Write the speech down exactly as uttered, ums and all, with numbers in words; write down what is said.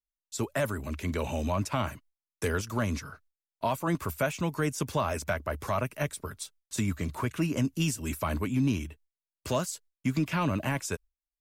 so everyone can go home on time. There's Grainger, offering professional-grade supplies backed by product experts so you can quickly and easily find what you need. Plus, you can count on access.